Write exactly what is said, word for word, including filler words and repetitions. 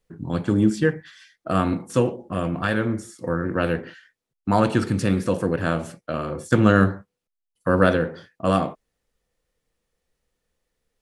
molecule use here. Um, so um, items, or rather molecules containing sulfur, would have uh, similar, or rather a lot